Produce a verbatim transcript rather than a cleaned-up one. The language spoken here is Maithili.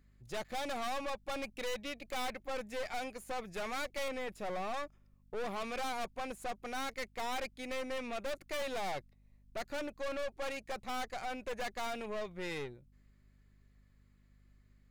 जखन हम अपन क्रेडिट कार्ड पर जे अंक सब जमा कयने छलहुँ ओ हमरा अपन सपनाक कार किनयमे मदद कयलक तखन कोनो परिकथाक अंत जकाँ अनुभव भेल।